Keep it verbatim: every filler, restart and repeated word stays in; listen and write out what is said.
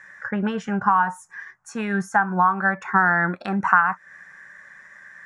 cremation costs to some longer term impact.